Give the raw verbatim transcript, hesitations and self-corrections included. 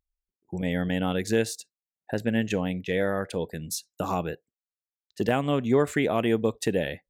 who may or may not exist, has been enjoying J R R Tolkien's The Hobbit. To download your free audiobook today,